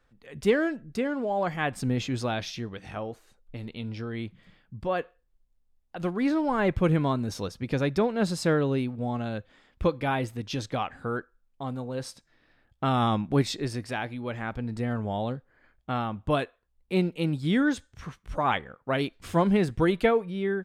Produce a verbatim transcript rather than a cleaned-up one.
Darren Darren Waller had some issues last year with health and injury, but the reason why I put him on this list, because I don't necessarily want to put guys that just got hurt on the list, um, which is exactly what happened to Darren Waller. Um, but in, in years pr- prior, right, from his breakout year